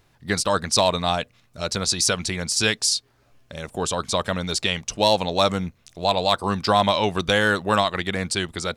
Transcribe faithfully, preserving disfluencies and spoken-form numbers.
against Arkansas tonight. Uh, Tennessee seventeen and six. And, of course, Arkansas coming in this game twelve and eleven. A lot of locker room drama over there we're not going to get into because that